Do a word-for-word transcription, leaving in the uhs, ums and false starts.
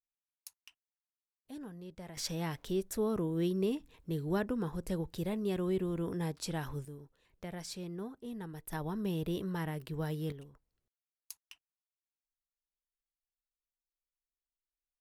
Ĩno nĩ ndaraca yakĩtwo rũĩ-inĩ nĩguo andũ mahote gũkĩrania rũĩ rũrũ na njĩra hũthũ. Ndaraca ĩno ĩna matawa merĩ ma rangi wa yellow.